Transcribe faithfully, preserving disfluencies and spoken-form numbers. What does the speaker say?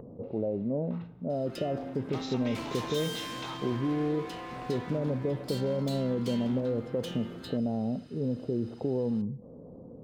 полезно. Царското също не е скъпо. Ови, ще отнема доста време да намеря точната цена, иначе рискувам